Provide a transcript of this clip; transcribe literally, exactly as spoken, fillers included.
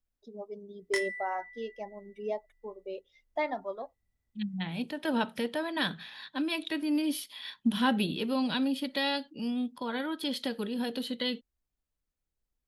কিভাবে নিবে বা কে কেমন রিয়াক্ট করবে, তাই না বলো? হ্যাঁ, এটা তো ভাবতে হয়। তবে না, আমি একটা জিনিস ভাবি এবং আমি সেটা উম, করারও চেষ্টা করি, হয়তো সেটা